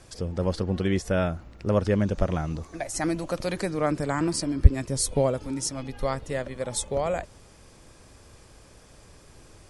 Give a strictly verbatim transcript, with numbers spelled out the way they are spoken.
dal vostro punto di vista lavorativamente parlando? Beh, siamo educatori che durante l'anno siamo impegnati a scuola, quindi siamo abituati a vivere a scuola.